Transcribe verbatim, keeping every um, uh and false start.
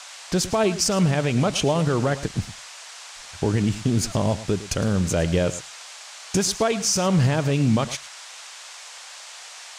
despite some having much longer rectum. We're going to use all the terms, I guess. Despite some having much...